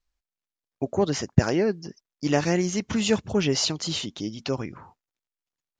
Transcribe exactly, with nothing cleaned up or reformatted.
Au cours de cette période, il a réalisé plusieurs projets scientifiques et éditoriaux.